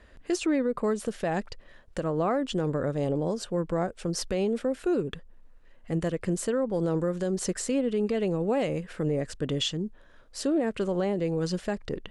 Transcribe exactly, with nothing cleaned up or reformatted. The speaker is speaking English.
History records the fact that a large number of animals were brought from Spain for food, and that a considerable number of them succeeded in getting away from the expedition soon after the landing was effected.